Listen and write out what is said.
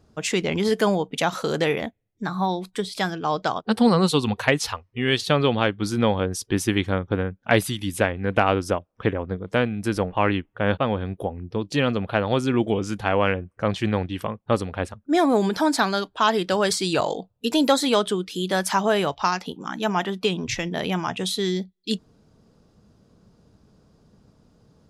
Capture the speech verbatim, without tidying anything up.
有趣的人，就是跟我比较合的人，然后就是这样子唠叨。那通常那时候怎么开场？因为像这种 party 不是那种很 specific， 可能 I C design 那大家都知道可以聊那个，但这种 party 感觉范围很广，你都尽量怎么开场？或是如果是台湾人刚去那种地方要怎么开场？没有没有，我们通常的 party 都会是有一定都是有主题的才会有 party 嘛，要么就是电影圈的，要么就是一